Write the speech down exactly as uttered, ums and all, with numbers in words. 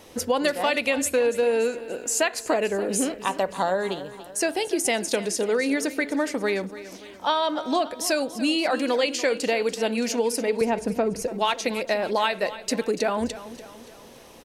It's won their fight against the, the sex predators. Mm-hmm. At their party. So thank you, Sandstone Distillery. Here's a free commercial for you. Um, look, so we are doing a late show today, which is unusual, so maybe we have some folks watching uh, live that typically don't.